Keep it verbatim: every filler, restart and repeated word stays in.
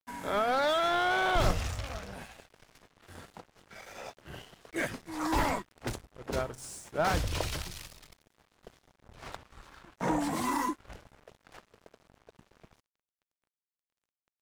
Sai.